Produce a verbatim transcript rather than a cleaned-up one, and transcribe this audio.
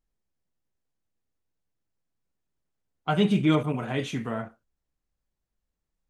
I think your girlfriend would hate you, bro.